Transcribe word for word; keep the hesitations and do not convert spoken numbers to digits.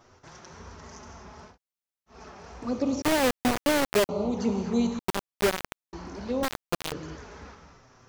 Мы, друзья, будем быть легкими.